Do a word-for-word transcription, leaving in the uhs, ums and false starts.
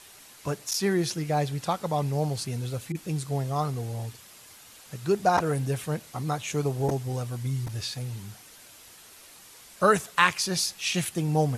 But seriously, guys, we talk about normalcy, and there's a few things going on in the world. Like good, bad, or indifferent, I'm not sure the world will ever be the same. Earth axis shifting moment.